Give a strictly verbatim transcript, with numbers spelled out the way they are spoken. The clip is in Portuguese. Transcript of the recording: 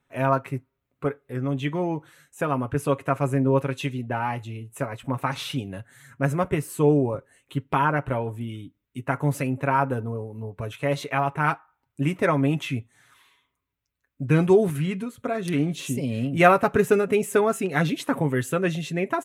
ela que... Eu não digo, sei lá, uma pessoa que tá fazendo outra atividade, sei lá, tipo uma faxina. Mas uma pessoa que para pra ouvir e tá concentrada no, no podcast, ela tá literalmente dando ouvidos pra gente. Sim. E ela tá prestando atenção, assim, a gente tá conversando, a gente nem tá